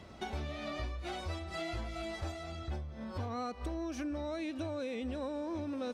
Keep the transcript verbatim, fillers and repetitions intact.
Atunci noi doi ne-om